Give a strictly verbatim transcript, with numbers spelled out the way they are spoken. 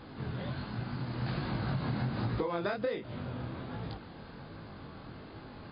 Comandante.